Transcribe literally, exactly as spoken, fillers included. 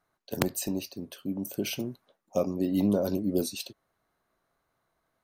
Damit Sie nicht im Trüben fischen, haben wir Ihnen eine Übersicht